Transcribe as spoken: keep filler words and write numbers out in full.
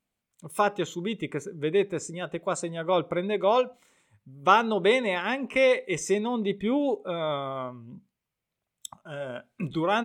fatti subiti, che vedete segnate qua, segna gol, prende gol, vanno bene anche, e se non di più, eh, eh, durante